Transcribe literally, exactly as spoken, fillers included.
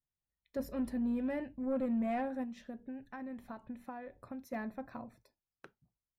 Das Unternehmen wurde in mehreren Schritten an den Vattenfall-Konzern verkauft.